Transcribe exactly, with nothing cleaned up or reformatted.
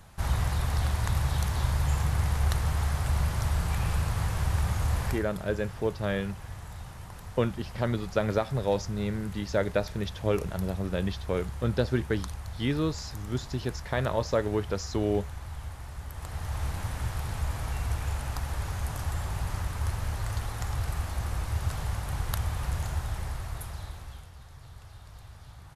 Fehlern, all seinen Vorteilen. Und ich kann mir sozusagen Sachen rausnehmen, die ich sage, das finde ich toll und andere Sachen sind halt nicht toll. Und das würde ich bei Jesus, wüsste ich jetzt keine Aussage, wo ich das so